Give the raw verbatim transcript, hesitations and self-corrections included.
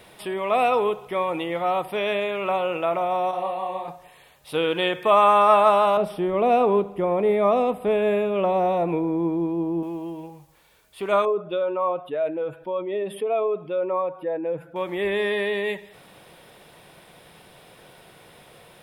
Sur la route qu'on ira faire, la la la. Ce n'est pas sur la route qu'on ira faire l'amour. Sur la route de Nantes, il y a neuf pommiers. Sur la route de Nantes, il y a neuf pommiers.